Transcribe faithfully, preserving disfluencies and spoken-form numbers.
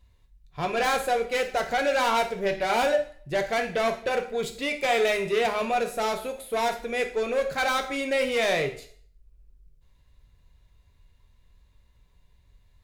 हमरा सबके तखन राहत भेटल जखन डॉक्टर पुष्टि कयलनि जे हमर सासुक स्वास्थ्यमे कोनो खरापी नहि अछि।